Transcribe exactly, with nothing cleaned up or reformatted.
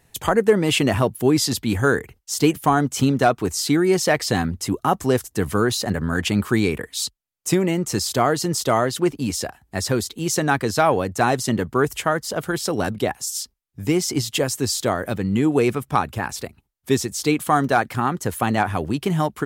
As part of their mission to help voices be heard, State Farm teamed up with SiriusXM to uplift diverse and emerging creators. Tune in to Stars and Stars with Issa, as host Issa Nakazawa dives into birth charts of her celeb guests. This is just the start of a new wave of podcasting. Visit state farm dot com to find out how we can help